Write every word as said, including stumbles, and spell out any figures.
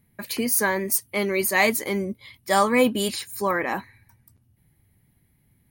of two sons and resides in Delray Beach, Florida.